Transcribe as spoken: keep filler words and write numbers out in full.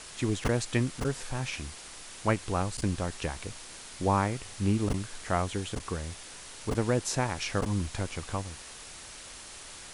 She was dressed in Earth fashion, white blouse and dark jacket, wide, knee-length trousers of gray, with a red sash her only touch of color.